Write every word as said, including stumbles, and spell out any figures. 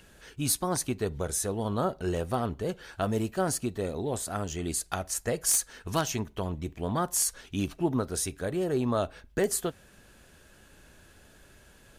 Испанските Барселона, Леванте, американските Лос Анджелис Ацтекс, Вашингтон Дипломатс и в клубната си кариера има петстотин